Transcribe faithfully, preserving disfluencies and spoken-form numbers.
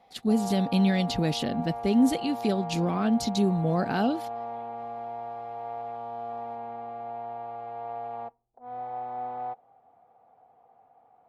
wisdom in your intuition, the things that you feel drawn to do more of,